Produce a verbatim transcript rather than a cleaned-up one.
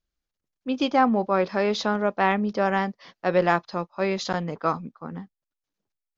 می دیدم موبایل هایشان را بر می دارند و به لپ تاپ هایشان نگاه می کنند.